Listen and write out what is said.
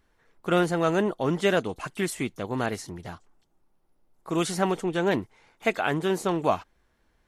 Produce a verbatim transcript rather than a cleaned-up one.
그런 상황은 언제라도 바뀔 수 있다고 말했습니다. 그로시 사무총장은 핵 안전성과